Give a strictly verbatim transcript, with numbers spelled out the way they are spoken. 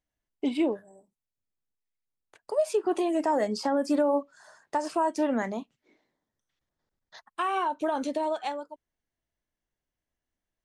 Jura? Como assim com trinta e tal anos? Se ela tirou. Estás a falar da tua irmã, né? Ah, pronto, então ela, ela